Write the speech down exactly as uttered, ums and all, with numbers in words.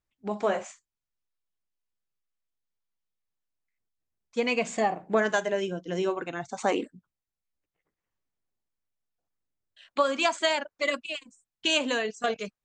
Vos podés. Tiene que ser. Bueno, ta, te lo digo, te lo digo porque no lo estás adivinando. Podría ser, pero ¿qué es? ¿Qué es lo del sol que